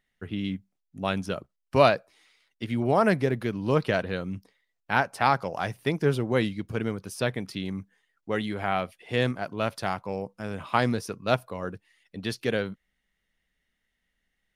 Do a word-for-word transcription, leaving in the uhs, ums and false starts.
where he lines up. But if you want to get a good look at him at tackle, I think there's a way you could put him in with the second team where you have him at left tackle and then Hymas at left guard and just get a